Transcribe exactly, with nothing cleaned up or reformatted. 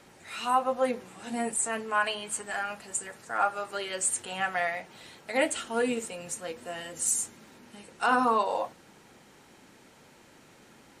probably wouldn't send money to them because they're probably a scammer. They're going to tell you things like this. Like, oh,